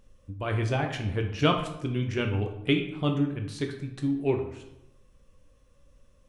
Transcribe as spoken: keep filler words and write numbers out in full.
by his action had jumped the new general eight hundred sixty-two orders.